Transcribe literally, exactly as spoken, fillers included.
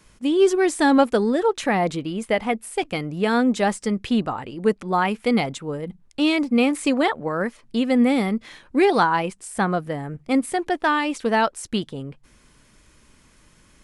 These were some of the little tragedies that had sickened young Justin Peabody with life in Edgewood, and Nancy Wentworth, even then, realized some of them and sympathized without speaking.